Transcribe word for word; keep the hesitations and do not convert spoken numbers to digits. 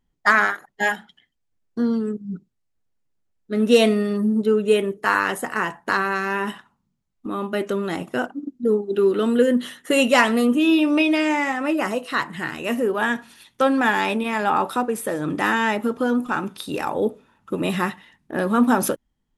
ตาอืมมันเย็นดูเย็นตาสะอาดตามองไปตรงไหนก็ดูดูร่มรื่นคืออีกอย่างหนึ่งที่ไม่น่าไม่อยากให้ขาดหายก็คือว่าต้นไม้เนี่ยเราเอาเข้าไปเสริมได้เพื่อเพิ่มความเขียวถูกไหมคะเออเพิ่มความสด